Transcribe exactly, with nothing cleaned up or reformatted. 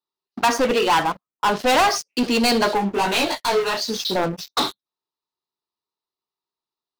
Va ser brigada, alferes i tinent de complement a diversos fronts.